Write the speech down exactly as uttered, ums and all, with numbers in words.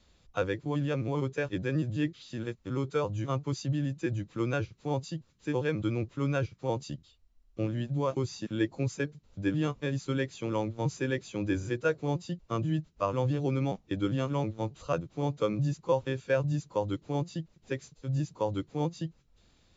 Avec William Wolter et Denis Dietrich, il est l'auteur du Impossibilité du clonage quantique, théorème de non-clonage quantique. On lui doit aussi les concepts des liens et sélection langue en sélection des états quantiques induites par l'environnement et de liens langue en trad quantum discord et faire discord quantique, texte discord quantique.